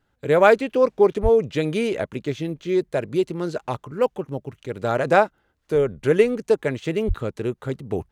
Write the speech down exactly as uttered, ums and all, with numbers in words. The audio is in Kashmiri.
رٮ۪وٲیتی طور کوٚر تِمو جنگی ایپلیکیشنٕچ تربیت منٛز اکھ لۄکُٹ مۄکُٹ کردار ادا تہٕ ڈرلنگ تہٕ کنڈیشننگ خٲطرٕ کھٔتۍ بوٚٹھ ۔